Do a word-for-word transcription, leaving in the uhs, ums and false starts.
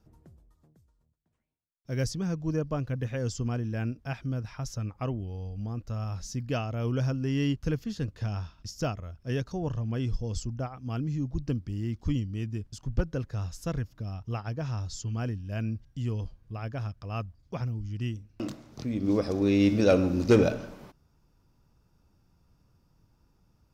agaasimaha guud ee banka dhexe ee Somaliland Axmed Xasan Carwo maanta si gaar ah ula hadlayay telefishinka Star ayaa ka warramay hoos u dhac maalmihii ugu dambeeyay ku yimid isku beddelka sarifka lacagaha Somaliland iyo lacagaha qalaad waxna uu yiri ku yimid waxa weeye mid aan mudaba